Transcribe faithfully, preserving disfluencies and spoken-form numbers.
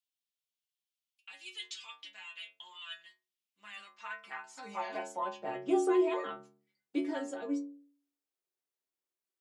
I've even talked about it on my other podcast, oh, yeah. Podcast Launchpad. Yes, I have. Because I was